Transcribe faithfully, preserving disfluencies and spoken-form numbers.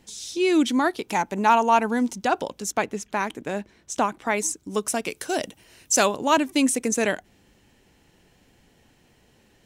huge market cap and not a lot of room to double, despite this fact that the stock price looks like it could. So a lot of things to consider.